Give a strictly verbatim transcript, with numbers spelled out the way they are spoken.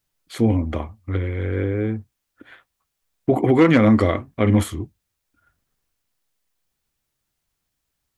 そうなんだ。へえ。ほ、他には何かあります？